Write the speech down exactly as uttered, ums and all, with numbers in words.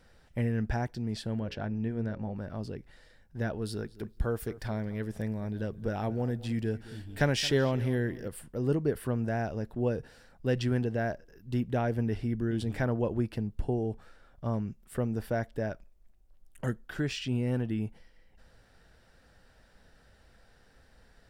And it impacted me so much. I knew in that moment, I was like, that was like the perfect timing. Everything lined it up. But I wanted you to mm-hmm. kind of share on here a little bit from that, like what led you into that deep dive into Hebrews and kind of what we can pull um, from the fact that our Christianity